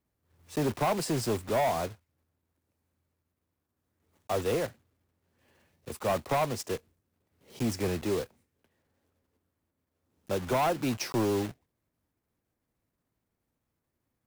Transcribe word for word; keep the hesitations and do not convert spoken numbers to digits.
See, the promises of God are there. If God promised it, he's going to do it. Let God be true